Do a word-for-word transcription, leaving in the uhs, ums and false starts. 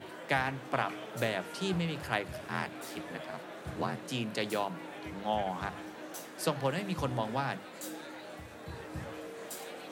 การปรับแบบที่ไม่มีใครคาดคิดนะครับว่าจีนจะยอมงอฮะส่งผลให้มีคนมองว่า